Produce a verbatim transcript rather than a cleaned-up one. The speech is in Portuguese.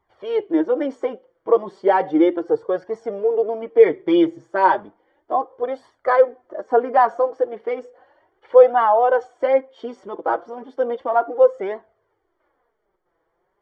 fitness, eu nem sei pronunciar direito essas coisas, que esse mundo não me pertence, sabe? Então, por isso, Caio, essa ligação que você me fez foi na hora certíssima, que eu estava precisando justamente falar com você.